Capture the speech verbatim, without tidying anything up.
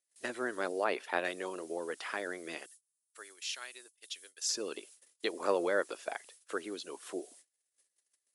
Never in my life had I known a more retiring man, for he was shy to the pitch of imbecility, yet well aware of the fact, for he was no fool.